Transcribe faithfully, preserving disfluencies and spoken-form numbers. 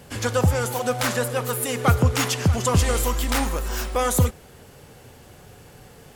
Je te fais un son de plus, j'espère que c'est pas trop kitsch. Pour changer un son qui move, pas un son